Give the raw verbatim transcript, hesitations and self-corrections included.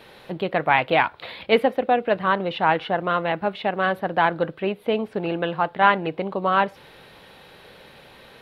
करवाया गया। इस अवसर पर प्रधान विशाल शर्मा, वैभव शर्मा, सरदार गुरप्रीत सिंह, सुनील मल्होत्रा, नितिन कुमार,